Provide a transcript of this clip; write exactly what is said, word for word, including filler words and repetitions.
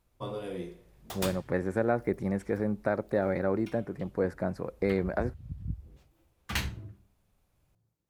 ¿Cuándo le vi? Bueno, pues esas son las que tienes que sentarte a ver ahorita en tu tiempo de descanso. Eh, ¿has